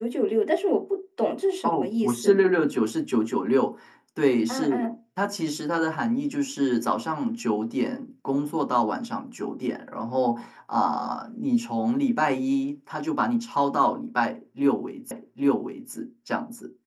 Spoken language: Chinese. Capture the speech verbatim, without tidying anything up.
九九六，但是我不懂这是什么意思。哦，不是六六九，是九九六。对，是嗯嗯它其实它的含义就是早上九点工作到晚上九点，然后啊、呃你从礼拜一他就把你抄到礼拜六为止，六为止这样子。